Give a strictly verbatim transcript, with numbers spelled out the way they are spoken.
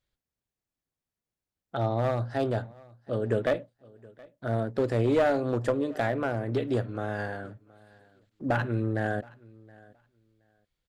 Ờ, hay nhỉ. Ở được đấy. Ờ, tôi thấy ờ, một trong những cái mà địa điểm mà bạn à,